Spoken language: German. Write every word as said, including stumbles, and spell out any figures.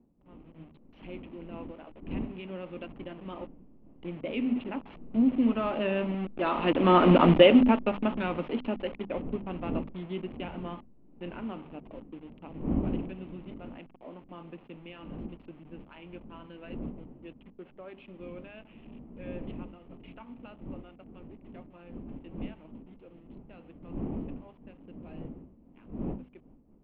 Feldurlaube oder also campen gehen oder so, dass die dann immer auf denselben Platz buchen oder ähm, ja, halt immer am, am selben Platz das machen. Aber was ich tatsächlich auch cool fand, war, dass die jedes Jahr immer einen anderen Platz ausgesucht haben. Weil ich finde, so sieht man einfach auch noch mal ein bisschen mehr und ist nicht so dieses eingefahrene, weißt du, wir typisch Deutschen so, ne, äh, wir haben da unseren Stammplatz, sondern dass man wirklich auch mal ein bisschen mehr noch sieht und ja, sich mal so ein bisschen austestet, weil ja, es gibt